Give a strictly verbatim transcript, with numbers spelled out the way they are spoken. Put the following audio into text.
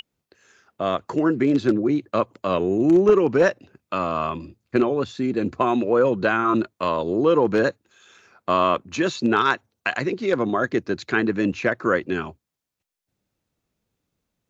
Uh, corn, beans, and wheat up a little bit. Um, canola seed and palm oil down a little bit. Uh, just not, I think you have a market that's kind of in check right now.